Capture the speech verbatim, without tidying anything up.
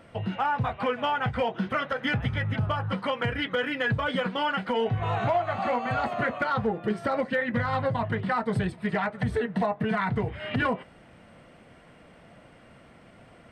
ama col Monaco, pronto a dirti che ti batto come Ribéry nel Bayern Monaco. Monaco, me l'aspettavo, pensavo che eri bravo, ma peccato sei sfigato, ti sei impappinato. Io